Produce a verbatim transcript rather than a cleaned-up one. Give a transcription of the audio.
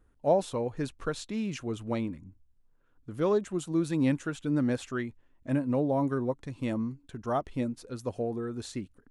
Also, his prestige was waning. The village was losing interest in the mystery, and it no longer looked to him to drop hints as the holder of the secret.